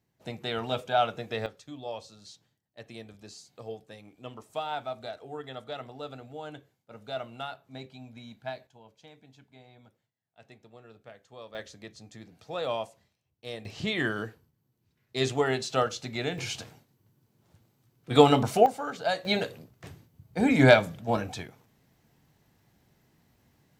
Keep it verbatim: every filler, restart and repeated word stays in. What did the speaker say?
I think they are left out. I think they have two losses at the end of this whole thing. Number five, I've got Oregon. I've got them eleven and one, but I've got them not making the Pac twelve championship game. I think the winner of the Pac twelve actually gets into the playoff. And here is where it starts to get interesting. We go number four first. Uh, you know, who do you have one and two?